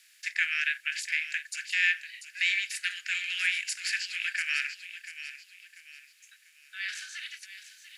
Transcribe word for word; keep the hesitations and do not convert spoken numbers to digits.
Ty kaváren pražských, tak co tě nejvíc nemotivovalo jít zkusit tuhle kavárnu? No já jsem si vždycky, já jsem si